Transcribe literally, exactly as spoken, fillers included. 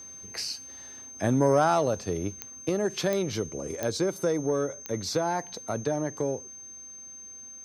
and morality interchangeably, as if they were exact, identical